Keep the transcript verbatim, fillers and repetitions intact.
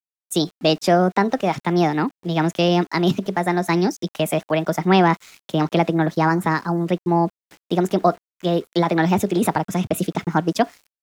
Sí, de hecho, tanto que da hasta miedo, ¿no? Digamos que a medida que pasan los años y que se descubren cosas nuevas, que digamos que la tecnología avanza a un ritmo, digamos que, o, que la tecnología se utiliza para cosas específicas, mejor dicho,